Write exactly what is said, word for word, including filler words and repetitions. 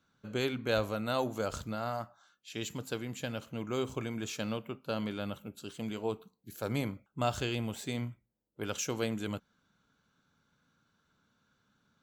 לקבל בהבנה ובהכנעה שיש מצבים שאנחנו לא יכולים לשנות אותם, אלא אנחנו צריכים לראות לפעמים מה אחרים עושים ולחשוב האם זה מתאים.